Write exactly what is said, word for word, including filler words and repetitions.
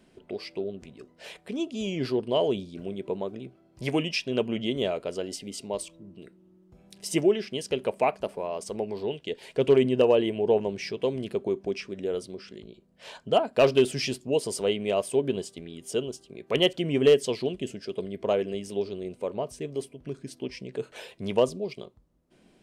то, что он видел. Книги и журналы ему не помогли. Его личные наблюдения оказались весьма скудны. Всего лишь несколько фактов о самом Жонке, которые не давали ему ровным счетом никакой почвы для размышлений. Да, каждое существо со своими особенностями и ценностями. Понять, кем является Жонки с учетом неправильно изложенной информации в доступных источниках, невозможно.